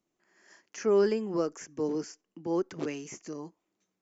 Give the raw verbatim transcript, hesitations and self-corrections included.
Trolling works both both ways though.